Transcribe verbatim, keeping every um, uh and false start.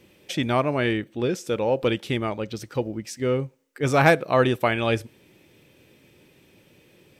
Actually not on my list at all, but it came out like just a couple weeks ago because I had already finalized